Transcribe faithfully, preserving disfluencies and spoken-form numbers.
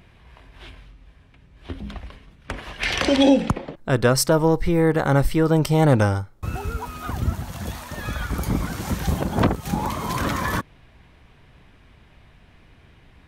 A dust devil appeared on a field in Canada.